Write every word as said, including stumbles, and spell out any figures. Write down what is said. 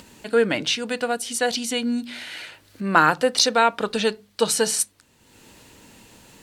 jakoby menší ubytovací zařízení. Máte třeba, protože to se